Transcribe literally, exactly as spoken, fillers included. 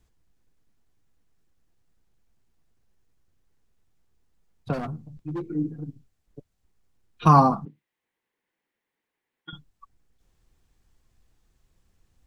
अच्छा। हाँ।